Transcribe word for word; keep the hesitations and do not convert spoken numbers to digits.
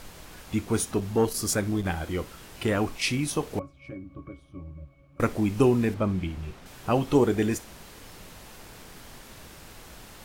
di questo boss sanguinario che ha ucciso quasi cento persone, fra cui donne e bambini, autore delle